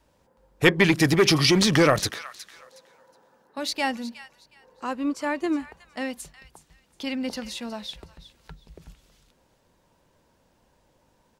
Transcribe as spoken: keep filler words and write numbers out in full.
Hep birlikte dibe çökeceğimizi gör artık. Hoş geldin. Abim içeride mi? Evet. Kerim'le çalışıyorlar.